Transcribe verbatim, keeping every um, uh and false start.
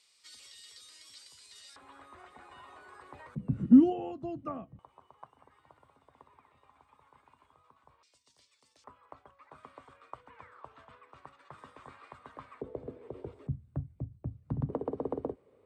うおー、通った。